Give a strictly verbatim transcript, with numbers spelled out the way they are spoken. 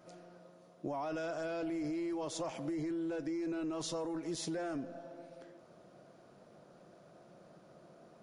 وعلى آله وصحبه الذين نصروا الإسلام